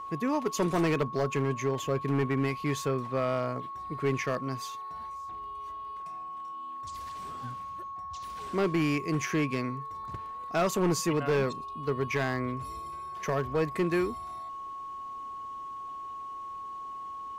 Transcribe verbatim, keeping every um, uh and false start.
I do hope at some point I get a bludgeoner jewel so I can maybe make use of uh, green sharpness. Might be intriguing. I also want to see what the the Rajang charge blade can do.